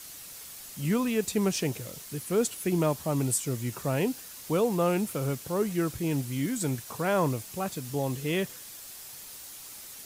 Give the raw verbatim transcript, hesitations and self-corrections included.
Yulia Tymoshenko, the first female Prime Minister of Ukraine, well known for her pro-European views and crown of plaited blonde hair,